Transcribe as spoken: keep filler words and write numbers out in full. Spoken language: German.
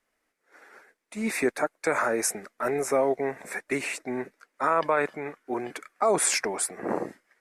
Die vier Takte heißen ansaugen, verdichten, arbeiten und ausstoßen.